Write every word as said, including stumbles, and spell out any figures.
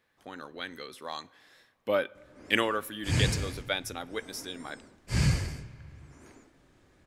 point or when goes wrong. But in order for you to get to those events, and I've witnessed it in my